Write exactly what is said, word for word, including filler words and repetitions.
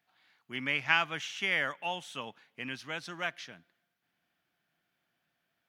we may have a share also in his resurrection.